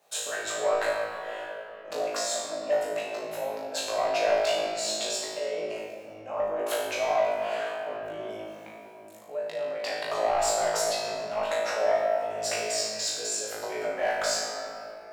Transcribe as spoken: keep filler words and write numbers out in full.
Spray's working. Like so many other people involved in this project, he's just A, not right for the job, or B, let down by technical aspects that he did not control, in his case, specifically the mix.